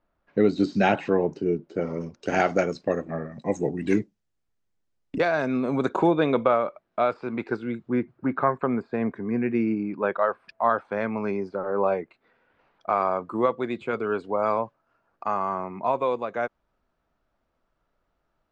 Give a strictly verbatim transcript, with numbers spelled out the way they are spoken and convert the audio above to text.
it was just natural to to to have that as part of our of what we do. Yeah, and the cool thing about us, and because we, we, we come from the same community, like our our families are like uh, grew up with each other as well. Um, although like I